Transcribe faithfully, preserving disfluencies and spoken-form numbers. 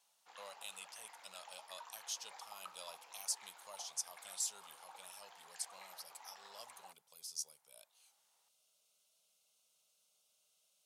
or and they take an a, a extra time to like ask me questions. How can I serve you? How can I help you? What's going on? I was like, I love going to places like that.